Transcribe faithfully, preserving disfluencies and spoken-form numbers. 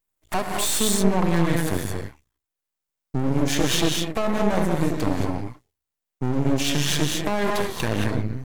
Absolument rien n'est fait. Ne cherchez pas même à vous détendre. Ne cherchez pas à être calme.